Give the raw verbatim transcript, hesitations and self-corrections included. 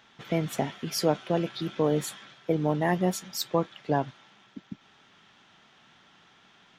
Defensa y su actual equipo es el Monagas Sport Club.